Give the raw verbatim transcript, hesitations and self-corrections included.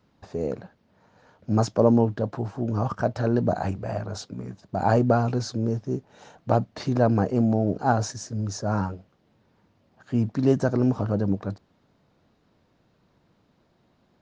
fela masepala mo Taphofung ha o kgathalle baahi ba Harrismith. Baahi ba Harrismith ba phela maemong a sisimisang. Re ipiletsa re le mokgatlo wa Democratic